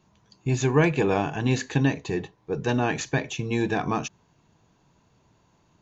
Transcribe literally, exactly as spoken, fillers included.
He's a regular and he's connected, but then I expect you knew that much.